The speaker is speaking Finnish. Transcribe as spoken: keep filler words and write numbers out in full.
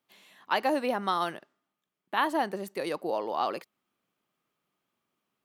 Aika hyvinhän mä oon, pääsääntöisesti on joku ollut auliksi.